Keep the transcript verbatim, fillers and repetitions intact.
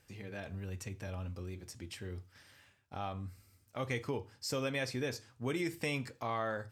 to hear that and really take that on and believe it to be true. Um, okay, cool. So let me ask you this. What do you think are